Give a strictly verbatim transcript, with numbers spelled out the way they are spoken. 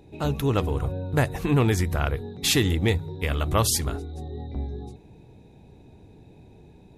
Al tuo lavoro? Beh, non esitare. Scegli me e alla prossima.